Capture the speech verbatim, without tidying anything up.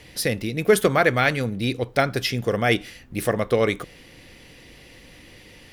Senti, in questo mare magnum di ottantacinque ormai di formatori